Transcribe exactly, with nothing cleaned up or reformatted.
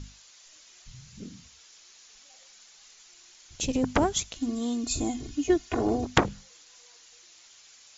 черепашки ниндзя ютуб